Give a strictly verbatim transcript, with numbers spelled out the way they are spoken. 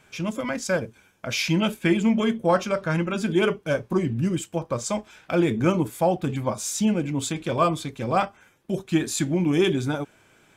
A China foi mais séria. A China fez um boicote da carne brasileira, é, proibiu exportação, alegando falta de vacina, de não sei o que lá, não sei o que lá, porque, segundo eles, né,